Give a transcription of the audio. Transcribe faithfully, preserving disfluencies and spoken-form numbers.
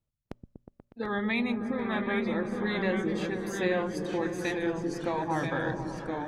The remaining crew members are freed as the ship sails towards San Francisco Harbor.